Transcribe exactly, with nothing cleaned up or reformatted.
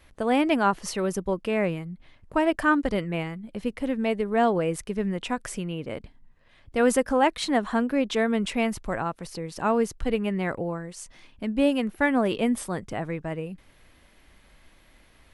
The landing officer was a Bulgarian, quite a competent man if he could have made the railways give him the trucks he needed. There was a collection of hungry German transport officers always putting in their oars and being infernally insolent to everybody.